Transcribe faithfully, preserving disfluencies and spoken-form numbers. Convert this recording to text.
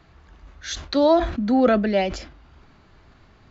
что дура блять